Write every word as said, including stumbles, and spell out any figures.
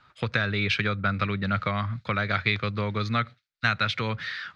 hotellé is, hogy ott bent aludjanak a kollégák, akik ott dolgoznak. Látástól